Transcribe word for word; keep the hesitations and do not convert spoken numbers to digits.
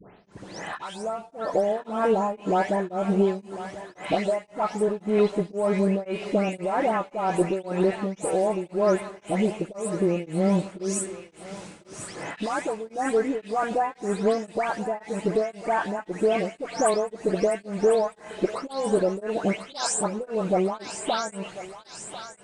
I've loved her all my life like I love you. And that tough little beautiful boy we made standing right outside the door and listening to all his work, and he's supposed to be in his room asleep. Michael remembered he had run back to his room and gotten back into bed and gotten up again and tiptoed over to the bedroom door to close it a little and crack a little of the light shining.